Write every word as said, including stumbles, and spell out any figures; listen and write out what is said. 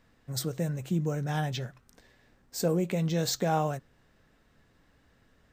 within the keyboard manager. So we can just go and